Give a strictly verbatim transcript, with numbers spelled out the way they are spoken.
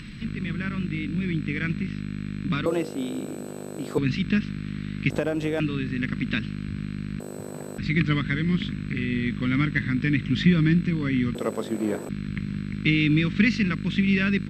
Me hablaron de nueve integrantes, varones y, y jovencitas, que estarán llegando desde la capital. Así que trabajaremos eh, con la marca Hantén exclusivamente, ¿o hay otra posibilidad? Eh, me ofrecen la posibilidad de